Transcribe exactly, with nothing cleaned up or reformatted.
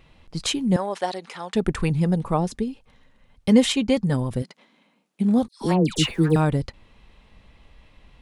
Did she know of that encounter between him and Crosby? And if she did know of it, in what light did she regard it?